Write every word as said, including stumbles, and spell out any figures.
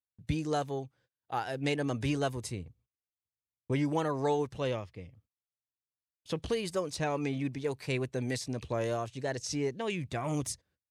B-level, uh, made them a B-level team where you won a road playoff game. So please don't tell me you'd be okay with them missing the playoffs. You got to see it. No, you don't.